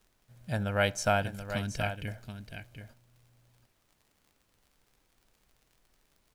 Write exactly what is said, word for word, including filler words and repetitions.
and the right side and of the, the right contactor. Side of the contactor.